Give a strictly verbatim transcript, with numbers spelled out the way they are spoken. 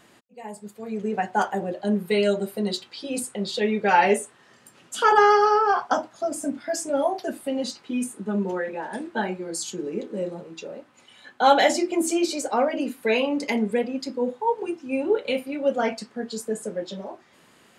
Hey guys, before you leave, I thought I would unveil the finished piece and show you guys, ta-da! Up close and personal, the finished piece, The Morrigan, by yours truly, Leilani Joy. Um, as you can see, she's already framed and ready to go home with you if you would like to purchase this original.